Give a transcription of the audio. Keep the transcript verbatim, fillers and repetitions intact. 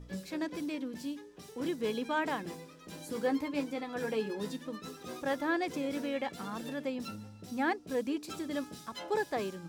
ഭക്ഷണത്തിന്റെ രുചി ഒരു വെളിപാടാണ്. സുഗന്ധവ്യഞ്ജനങ്ങളുടെ യോജിപ്പും പ്രധാന ചേരുവയുടെ ആർദ്രതയും ഞാൻ പ്രതീക്ഷിച്ചതിലും അപ്പുറത്തായിരുന്നു.